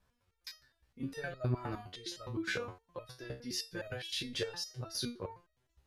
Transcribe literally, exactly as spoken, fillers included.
Inter la mano ĝis la buŝo ofte dispersiĝas la supo.